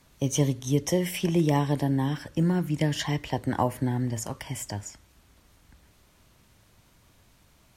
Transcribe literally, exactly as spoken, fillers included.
Er dirigierte viele Jahre danach immer wieder Schallplattenaufnahmen des Orchesters.